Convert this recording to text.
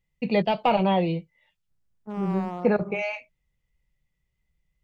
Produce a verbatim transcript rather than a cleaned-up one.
bicicleta para nadie. Entonces, creo Ah, que